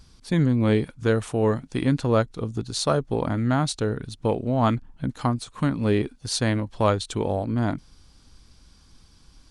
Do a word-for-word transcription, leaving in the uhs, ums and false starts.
Seemingly, therefore, the intellect of the disciple and master is but one, and consequently the same applies to all men.